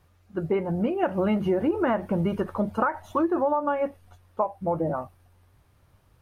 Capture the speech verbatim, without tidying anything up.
Der binne mear lingeriemerken dy't it kontrakt slute wolle mei it topmodel.